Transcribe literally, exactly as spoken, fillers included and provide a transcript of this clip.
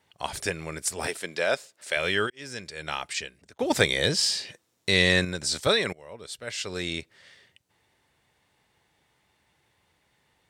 Often when it's life and death, failure isn't an option. The cool thing is, in the civilian world, especially